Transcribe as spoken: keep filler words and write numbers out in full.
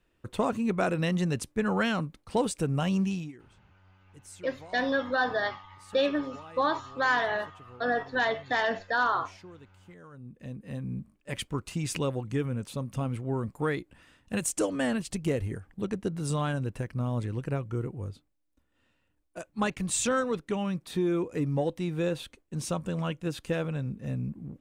We're talking about an engine that's been around close to ninety years. It's His younger brother, Davis, is sports writer for the Toronto Star. I'm sure the care and, and, and expertise level given it sometimes weren't great, and it still managed to get here. Look at the design and the technology. Look at how good it was. Uh, my concern with going to a multi-visc in something like this, Kevin, and, and